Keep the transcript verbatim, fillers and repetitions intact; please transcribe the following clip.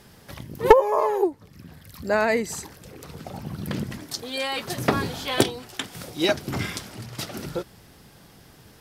Woo! Nice. Yeah, he puts mine to shame. Yep.